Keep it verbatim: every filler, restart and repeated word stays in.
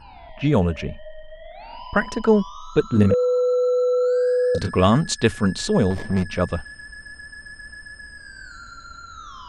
Geology. Practical, but limited. At a glance, different soil from each other.